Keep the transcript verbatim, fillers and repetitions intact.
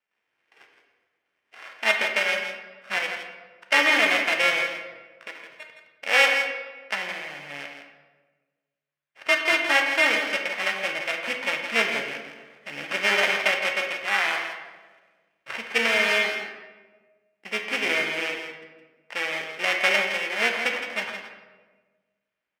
はい、ここです。はい。汚い中で、え、あのー、人とかっこいい人と話すんだから結構変なんです。あの自分が言いたいこととか、説明できるように、こう、なんかなんか